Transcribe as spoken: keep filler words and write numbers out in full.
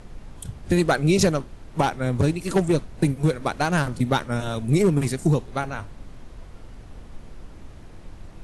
Thế thì bạn nghĩ xem là bạn với những cái công việc tình nguyện bạn đã làm thì bạn nghĩ là mình sẽ phù hợp với ban nào?